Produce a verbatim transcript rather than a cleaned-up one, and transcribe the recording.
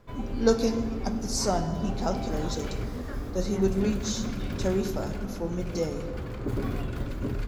Looking at the sun, he calculated that he would reach Tarifa before midday.